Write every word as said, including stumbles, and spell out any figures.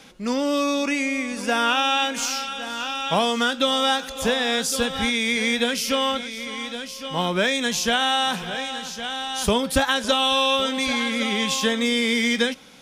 نوری زرش آمد و وقت سپیده شد، ما بین شهر صوت اذانی شنیده